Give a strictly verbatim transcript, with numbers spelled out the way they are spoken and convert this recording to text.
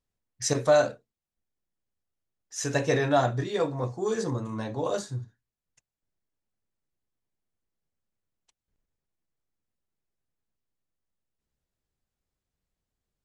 Você, fa... Você tá querendo abrir alguma coisa, mano? Um negócio?